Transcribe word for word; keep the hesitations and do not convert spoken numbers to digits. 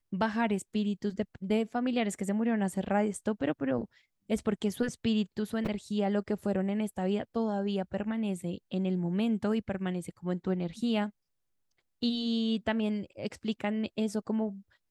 bajar espíritus de, de familiares que se murieron hace rato, pero, pero es porque su espíritu, su energía, lo que fueron en esta vida, todavía permanece en el momento y permanece como en tu energía. Y también explican eso como